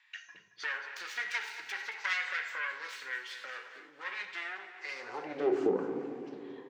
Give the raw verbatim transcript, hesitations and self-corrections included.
So, to think just, just to clarify for our listeners, uh, what do you do and what do you do it for?